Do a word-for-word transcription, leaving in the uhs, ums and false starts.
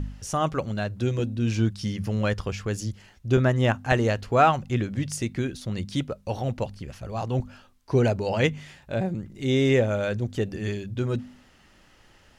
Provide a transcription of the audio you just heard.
simple, on a deux modes de jeu qui vont être choisis de manière aléatoire et le but c'est que son équipe remporte. Il va falloir donc collaborer euh, et euh, donc il y a deux modes